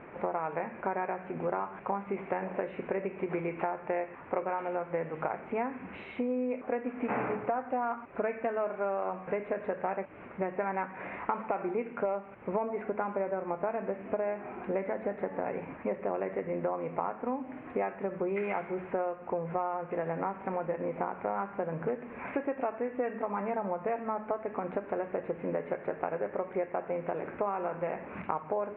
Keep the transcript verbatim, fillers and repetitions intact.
electorale, care ar asigura consistență și predictibilitate programelor de educație și predictibilitatea proiectelor de cercetare. De asemenea, am stabilit că vom discuta în perioada următoare despre legea cercetării. Este o lege din două mii patru, iar ar trebui adusă cumva în zilele noastre, modernizată, astfel încât să se trateze într-o manieră modernă toate conceptele astea ce țin de cercetare, de proprietate intelectuală, de aport